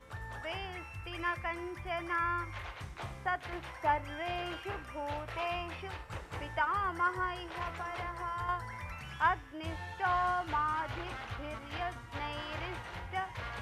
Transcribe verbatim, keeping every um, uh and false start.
वेत्ति न कंचन सतु सर्वेषु भूतेषु पितामह इह परः अग्निष्टोमादिभिर्यज्ञैरिष्ट